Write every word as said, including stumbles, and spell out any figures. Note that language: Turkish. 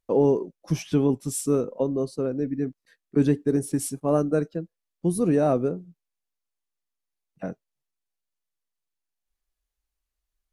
O kuş cıvıltısı, ondan sonra ne bileyim böceklerin sesi falan derken huzur ya abi. Yani